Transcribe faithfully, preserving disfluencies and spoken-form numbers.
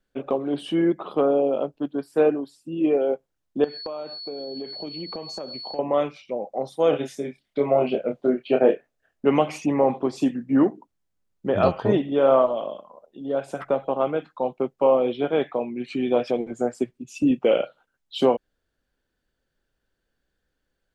comme le sucre, euh, un peu de sel aussi, euh, les pâtes, euh, les produits comme ça, du fromage. En, en soi, j'essaie de manger un peu, je dirais, le maximum possible bio. Mais après, D'accord. il y a, il y a certains paramètres qu'on peut pas gérer, comme l'utilisation des insecticides euh, sur